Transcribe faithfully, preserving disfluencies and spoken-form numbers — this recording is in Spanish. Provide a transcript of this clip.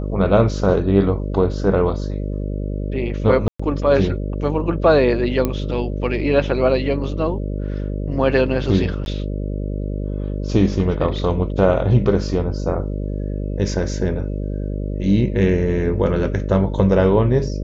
una lanza de hielo, puede ser algo así. Sí, fue no, por culpa no, de sí. fue por culpa de, de Jon Snow, por ir a salvar a Jon Snow, muere uno de sus sí. hijos. Sí, sí, me causó mucha impresión esa, esa escena. Y eh, bueno, ya que estamos con dragones,